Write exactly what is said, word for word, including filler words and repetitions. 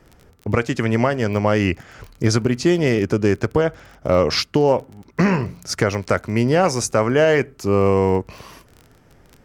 Обратите внимание на мои изобретения и т.д. и т.п., что, скажем так, меня заставляет